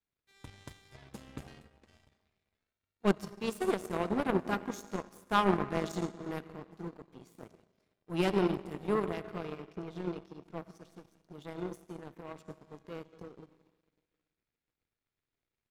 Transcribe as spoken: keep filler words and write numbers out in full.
Od pisanja se odmaram tako što stalno bežim u neko drugo pisanje. U jednom intervju rekao je književnik i profesor srpske književnosti na Filološkom fakultetu